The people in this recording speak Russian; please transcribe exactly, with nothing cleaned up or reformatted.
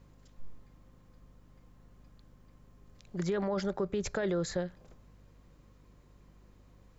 где можно купить колеса